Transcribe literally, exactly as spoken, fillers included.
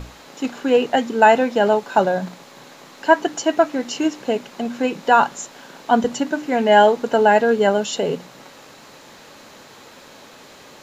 to create a lighter yellow color. Cut the tip of your toothpick and create dots on the tip of your nail with a lighter yellow shade.